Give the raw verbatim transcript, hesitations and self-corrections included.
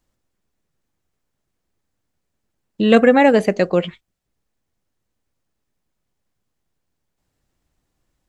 Lo primero que se te ocurra.